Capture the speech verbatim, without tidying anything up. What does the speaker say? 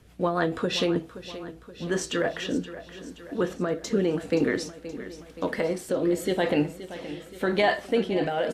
while I'm pushing, pushing this direction with my tuning fingers. Okay, so let me see if I can forget thinking about it.